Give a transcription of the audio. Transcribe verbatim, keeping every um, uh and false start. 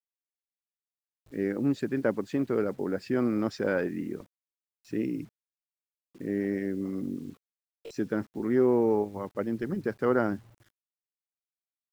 eh, un setenta por ciento de la población no se ha adherido, ¿sí? Eh, se transcurrió aparentemente hasta ahora